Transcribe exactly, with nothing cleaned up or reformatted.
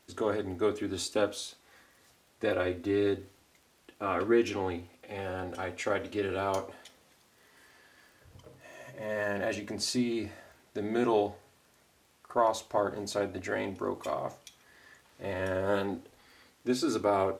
is go ahead and go through the steps that I did uh, originally, and I tried to get it out. And as you can see, the middle cross part inside the drain broke off, and this is about